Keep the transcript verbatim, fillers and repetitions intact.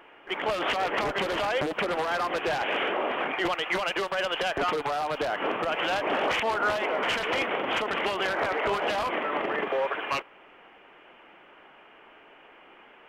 Pretty close, five target in sight. We'll put them right on the deck. You want to you want to do them right on the deck, we'll huh? Put them right on the deck. Roger that. Forward right, fifty. Surface below the aircraft going down.